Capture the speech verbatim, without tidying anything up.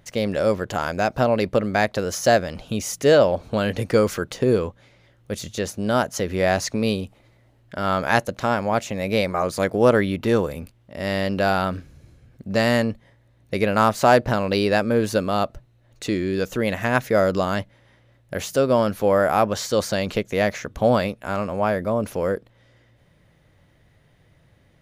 this game to overtime. That penalty put him back to the seven. He still wanted to go for two, which is just nuts if you ask me. Um, at the time watching the game, I was like, what are you doing? And um, then they get an offside penalty. That moves them up to the three and a half yard line. They're still going for it. I was still saying kick the extra point. I don't know why you're going for it.